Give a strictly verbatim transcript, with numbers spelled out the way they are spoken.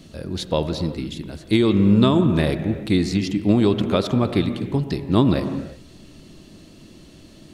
os povos indígenas. Eu não nego que existe um e outro caso como aquele que eu contei, não nego.